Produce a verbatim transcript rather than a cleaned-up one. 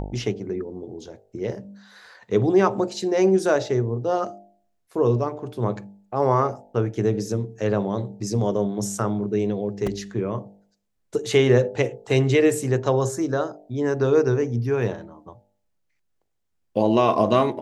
bir şekilde yolunu bulacak diye. E bunu yapmak için de en güzel şey burada Frodo'dan kurtulmak. Ama tabii ki de bizim eleman, bizim adamımız Sam burada yine ortaya çıkıyor. T- şeyle pe- tenceresiyle, tavasıyla yine döve döve gidiyor yani adam. Vallahi adam